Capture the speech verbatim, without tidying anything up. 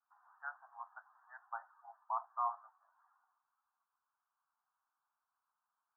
and was succeeded by Pope Bartholomew.